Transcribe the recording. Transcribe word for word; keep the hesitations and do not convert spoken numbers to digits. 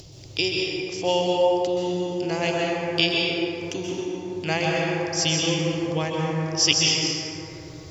eight four two nine eight two nine zero one six.